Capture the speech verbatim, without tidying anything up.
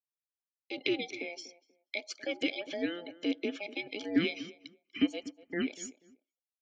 In any case, it's good that you feel that everything in life has its place.